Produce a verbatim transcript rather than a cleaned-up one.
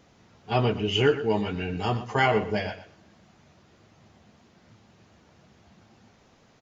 I'm a dessert woman and I'm proud of that.